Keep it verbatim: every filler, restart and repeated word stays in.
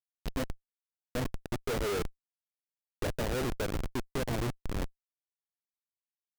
La parole est à Monsieur Pierre-Henri Dumont.